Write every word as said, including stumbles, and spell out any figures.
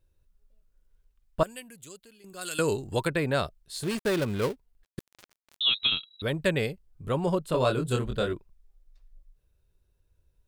పన్నెండు జ్యోతిర్లింగాలలో ఒకటైన శ్రీశైలంలో వెంటనే బ్రహ్మోత్సవాలు జరుపుతారు.